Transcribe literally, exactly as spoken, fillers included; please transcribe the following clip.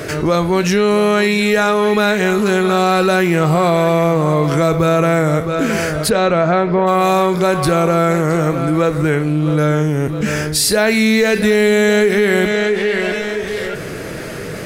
ووجوه يومئذ عليها غبرة ترهقها قترة وذلة سيدي